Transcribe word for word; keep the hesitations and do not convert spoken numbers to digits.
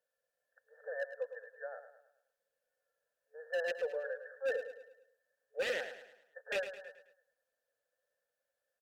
He's going to have to go get a job. He's going to have to learn a trade. When? Because